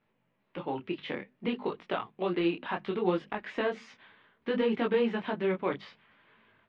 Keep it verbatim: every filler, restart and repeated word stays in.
the whole picture. They could, da. All they had to do was access the database that had the reports.